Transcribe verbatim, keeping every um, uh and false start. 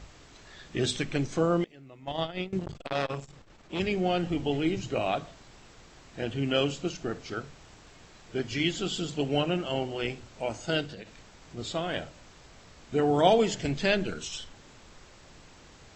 is to confirm in the mind of anyone who believes God and who knows the Scripture that Jesus is the one and only authentic Messiah. There were always contenders.